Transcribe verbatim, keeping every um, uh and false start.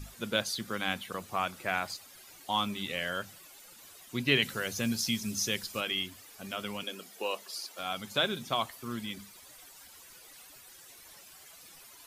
the best Supernatural podcast on the air. We did it, Chris. End of season six, buddy. Another one in the books. Uh, I'm excited to talk through the